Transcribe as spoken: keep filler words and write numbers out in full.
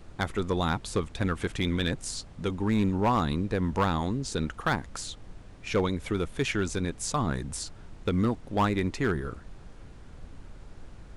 After the lapse of ten or fifteen minutes, the green rind embrowns and cracks, showing through the fissures in its sides the milk-white interior.